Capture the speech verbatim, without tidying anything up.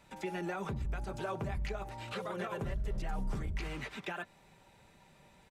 Feeling low, about to blow back up. Here I won't ever let the doubt creep in. Gotta